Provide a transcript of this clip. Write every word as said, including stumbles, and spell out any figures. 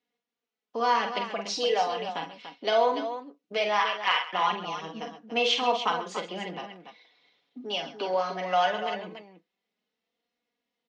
เพราะว่าเป็นคนขี้ร้อนค่ะ แล้วเวลาอากาศร้อน อย่างเงี้ยค่ะ แบบไม่ชอบความรู้สึกที่มันแบบ เหนียวตัว มันร้อนแล้วมัน